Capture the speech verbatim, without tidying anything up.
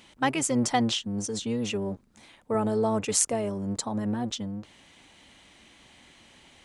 Maggie's intentions, as usual, were on a larger scale than Tom imagined.